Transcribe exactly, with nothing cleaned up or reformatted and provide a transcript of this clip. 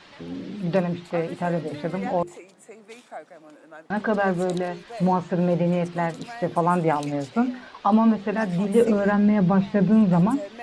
bir dönem işte İtalya'da yaşadım. O ne kadar böyle muasır medeniyetler işte falan diye anlıyorsun. Ama mesela dili öğrenmeye başladığın zaman